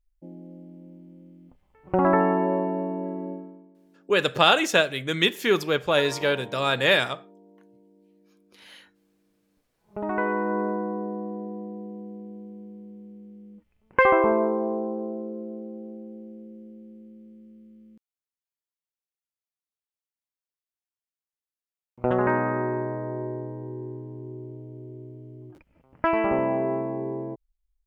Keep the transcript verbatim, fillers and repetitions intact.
Where the party's happening. The midfield's where players go to die now.